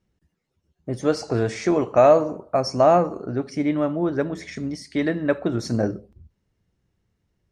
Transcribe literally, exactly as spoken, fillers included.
Yettwaseqdec uwelqaḍ, aslaḍ d uktil n wammud am usekcem n yisekkilen akked usnad.